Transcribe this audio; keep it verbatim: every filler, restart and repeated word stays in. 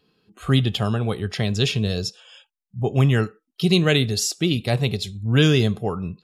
predetermine what your transition is. But when you're getting ready to speak, I think it's really important